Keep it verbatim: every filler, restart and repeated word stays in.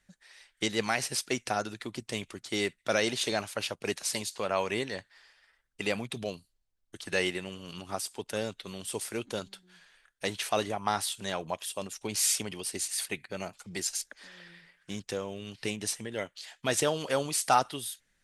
ele é mais respeitado do que o que tem, porque para ele chegar na faixa preta sem estourar a orelha, ele é muito bom. Porque daí ele não, não raspou tanto, não sofreu tanto. Uhum. A gente fala de amasso, né? Uma pessoa não ficou em cima de você se esfregando a cabeça, assim. Sim. Então tende a ser melhor. Mas é um, é um status.